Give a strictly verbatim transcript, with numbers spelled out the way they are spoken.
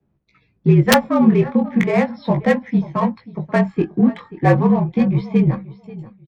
Les assemblées populaires sont impuissantes pour passer outre la volonté du Sénat.